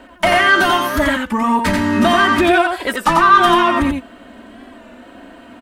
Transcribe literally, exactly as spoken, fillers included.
And all that broke my girl is all I read.